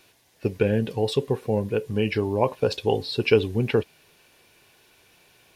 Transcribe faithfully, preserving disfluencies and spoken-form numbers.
The band also performed at major rock festivals such as Winterfest.